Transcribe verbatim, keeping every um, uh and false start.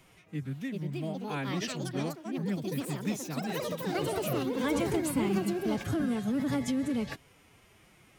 et de dévouement à aller chanteur lui ont été décernés. Radio Topside, la première web radio de la